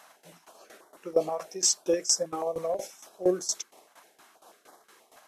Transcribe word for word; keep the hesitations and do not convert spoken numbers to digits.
To the northeast takes in all of Old St.